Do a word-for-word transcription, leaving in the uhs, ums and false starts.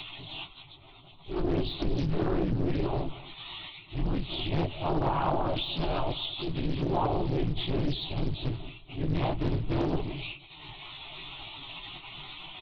It's very real. We can't allow ourselves to be lulled into a sense of inevitability.